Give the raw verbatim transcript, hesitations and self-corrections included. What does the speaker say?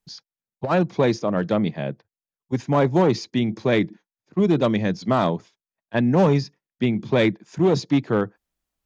while placed on our dummy head, with my voice being played through the dummy head's mouth and noise being played through a speaker